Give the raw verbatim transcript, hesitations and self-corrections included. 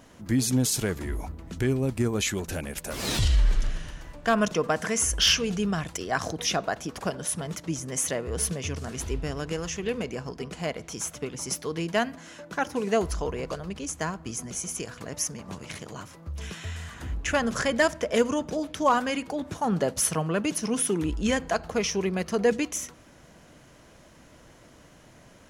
Business Review ბელა გელაშვილთან ერთად. გამარჯობა, დღეს შვიდი მარტია, ხუთშაბათი, თქვენ უსმენთ Business Review-ს, მე ჟურნალისტი ბელა გელაშვილი, Media Holding ჰერეთის თბილისის სტუდიიდან, ქართული და უცხოური ეკონომიკის და ბიზნესის სიახლეებს მიმოვიხილავ. ჩვენ ვხედავთ ევროპულ თუ ამერიკულ ფონდებს, რომლებიც რუსული იატაკქვეშური მეთოდებით